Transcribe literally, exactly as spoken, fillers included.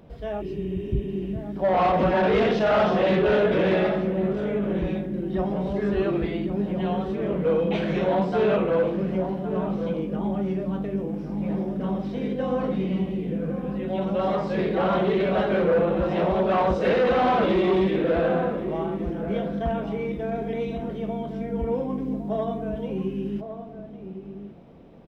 Trois bon navires chargés de blé, nous irons sur lui, nous irons sur l'eau, nous irons sur l'eau, nous irons danser dans l'île matelot, nous irons danser dans l'île, nous irons danser dans l'île matelot, nous irons danser dans l'île. Trois bon navires chargés de blé, nous irons sur l'eau nous promener.